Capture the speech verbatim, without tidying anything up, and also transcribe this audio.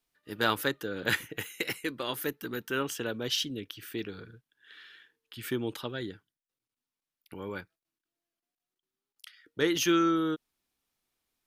Et ben en fait, heu, et ben en fait maintenant c'est la machine qui fait le qui fait mon travail. Ouais, ouais. Mais je